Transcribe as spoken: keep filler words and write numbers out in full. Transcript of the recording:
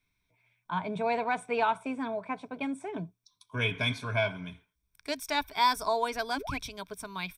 Uh, enjoy the rest of the off season, and we'll catch up again soon. Great. Thanks for having me. Good stuff, as always. I love catching up with some of my